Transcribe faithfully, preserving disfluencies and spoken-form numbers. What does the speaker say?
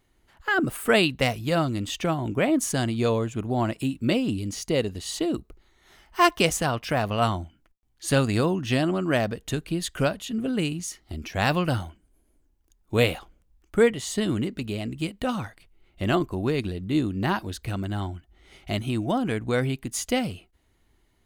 I'm afraid that young and strong grandson of yours would want to eat me instead of the soup. I guess I'll travel on." So the old gentleman rabbit took his crutch and valise and traveled on. Well, pretty soon it began to get dark, and Uncle Wiggily knew night was coming on, and he wondered where he could stay.